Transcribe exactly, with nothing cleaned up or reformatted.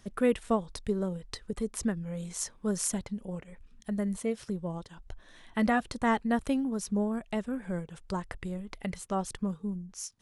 A great vault below it, with its memories, was set in order, and then safely walled up, and after that nothing was more ever heard of Blackbeard and his lost Mohuns.